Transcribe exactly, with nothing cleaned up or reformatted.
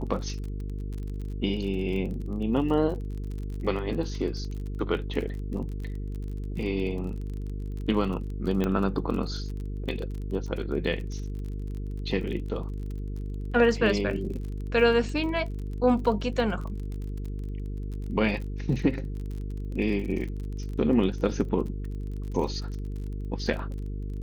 ocuparse. Y mi mamá, bueno, ella sí es súper chévere, ¿no? Eh, y bueno, de mi hermana tú conoces, ella, ya sabes, ella es chévere y todo. A ver, espera, espera. Eh, Pero define un poquito enojón. Bueno, eh, suele molestarse por cosas. O sea,